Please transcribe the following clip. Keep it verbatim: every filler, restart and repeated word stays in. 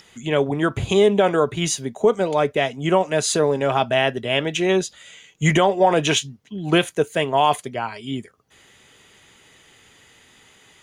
You know, when you're pinned under a piece of equipment like that and you don't necessarily know how bad the damage is, you don't want to just lift the thing off the guy either.